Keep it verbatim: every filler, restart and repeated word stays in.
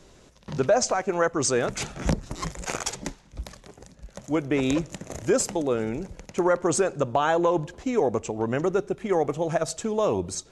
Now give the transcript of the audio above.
The best I can represent would be this balloon to represent the bilobed p orbital. Remember that the p orbital has two lobes.